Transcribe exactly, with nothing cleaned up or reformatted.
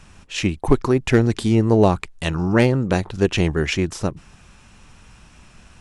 She quickly turned the key in the lock and ran back to the chamber she had slept